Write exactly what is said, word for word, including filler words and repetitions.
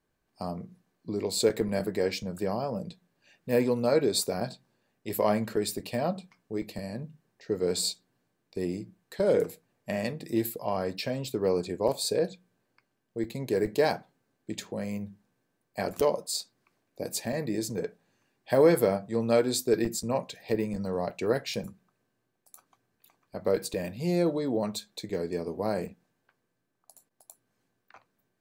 um, little circumnavigation of the island. Now you'll notice that if I increase the count, we can traverse the curve. And if I change the relative offset, we can get a gap between our dots. That's handy, isn't it? However, you'll notice that it's not heading in the right direction. Our boat's down here, we want to go the other way.